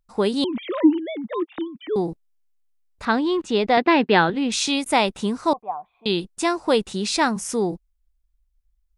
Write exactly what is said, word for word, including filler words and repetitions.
回应。唐英杰的代表律师在庭后表示将会提上诉。